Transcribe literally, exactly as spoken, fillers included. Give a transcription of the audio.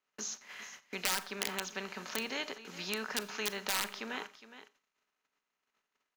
Your document has been completed. View completed document.